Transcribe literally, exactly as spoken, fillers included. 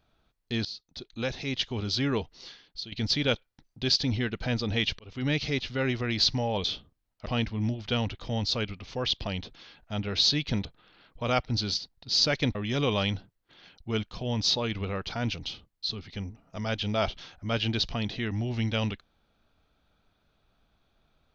is to let h go to zero. So you can see that this thing here depends on h, but if we make h very, very small, our point will move down to coincide with the first point, and our secant, what happens is the second, our yellow line, will coincide with our tangent. So if you can imagine that, imagine this point here moving down the